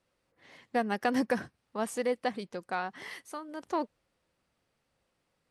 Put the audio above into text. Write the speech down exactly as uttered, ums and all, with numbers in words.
がなかなか忘れたりとか、そんなトー